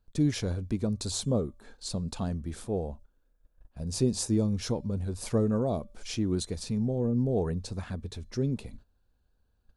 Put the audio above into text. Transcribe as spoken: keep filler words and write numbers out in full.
Dusha had begun to smoke some time before, and since the young shopman had thrown her up, she was getting more and more into the habit of drinking.